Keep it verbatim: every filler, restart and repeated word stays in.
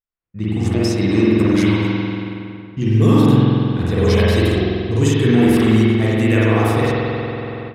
Des constats s'éloignent comme un choc. Une morte ? interrogea Pietro, brusquement effrayé à l'idée d'avoir affaire